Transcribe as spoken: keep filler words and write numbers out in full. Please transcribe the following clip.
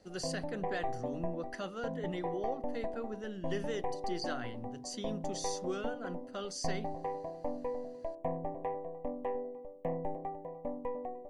The second bedroom were covered in a wallpaper with a livid design that seemed to swirl and pulsate.